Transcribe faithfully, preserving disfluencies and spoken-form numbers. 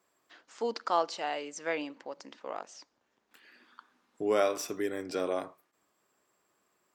Food culture is very important for us. Well, Sabina and Jara,